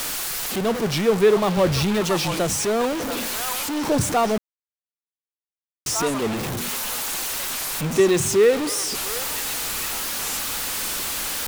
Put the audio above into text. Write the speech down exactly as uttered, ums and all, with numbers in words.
que não podiam ver uma rodinha de agitação, se encostavam sendo ali. Interesseiros